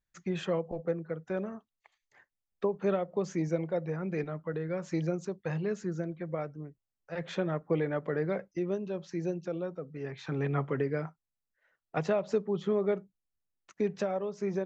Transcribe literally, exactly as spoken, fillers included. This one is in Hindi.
की शॉप ओपन करते हैं ना, तो फिर आपको सीजन का ध्यान देना पड़ेगा। सीजन से पहले, सीजन के बाद में एक्शन आपको लेना पड़ेगा। इवन जब सीजन चल रहा है तब भी एक्शन लेना पड़ेगा। अच्छा, आपसे पूछूं, अगर कि चारों सीजन